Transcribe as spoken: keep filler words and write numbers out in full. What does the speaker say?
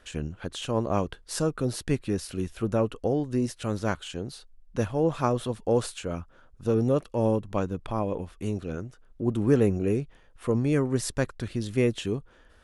had shone out so conspicuously throughout all these transactions, the whole House of Austria, though not awed by the power of England, would willingly, from mere respect to his virtue,